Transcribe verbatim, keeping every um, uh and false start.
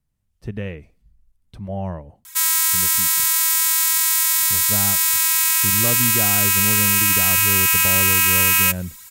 today, tomorrow, in the future. With that, we love you guys, and we're going to lead out here with the Barlow Girl again.